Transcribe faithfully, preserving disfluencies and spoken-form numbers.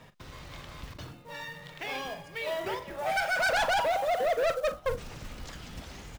Hey, it's me!